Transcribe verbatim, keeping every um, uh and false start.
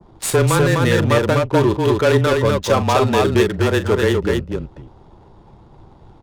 ସେମାନେ ନିର୍ମାତାଙ୍କୁ ଋତୁକାଳୀନ କଞ୍ଚାମାଲ ନିର୍ବିଘ୍ନରେ ଯୋଗାଇ ଦିଅନ୍ତି।